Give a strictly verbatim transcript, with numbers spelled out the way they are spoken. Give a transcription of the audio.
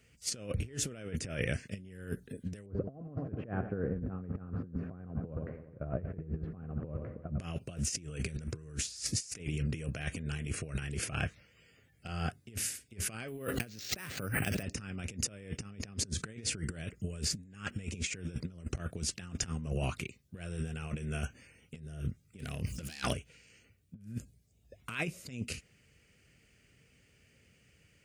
So here's what I would tell you. And you're, there was almost a chapter in Tommy Thompson's final book, uh, if it is his final book, about Bud Selig and the Brewers Stadium deal back in ninety-four ninety-five. Uh, if if I were as a staffer at that time, I can tell you Tommy Thompson's greatest regret was not making sure that Miller Park was downtown Milwaukee rather than out in the in the you know the valley. I think